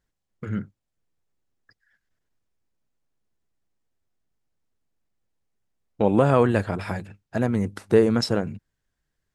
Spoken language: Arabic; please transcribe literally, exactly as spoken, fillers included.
مهم. والله هقول لك على حاجة. أنا من ابتدائي مثلا